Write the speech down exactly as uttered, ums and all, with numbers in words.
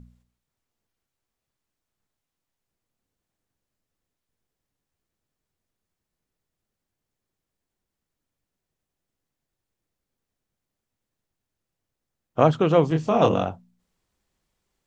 Eu acho que eu já ouvi falar.